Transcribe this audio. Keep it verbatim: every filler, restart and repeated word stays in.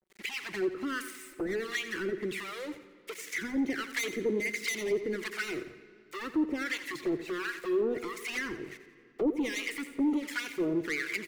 Compete with our costs spiraling out of control? It's time to upgrade to the next generation of the cloud. Oracle Cloud Infrastructure, or O C I. O C I is a single platform for your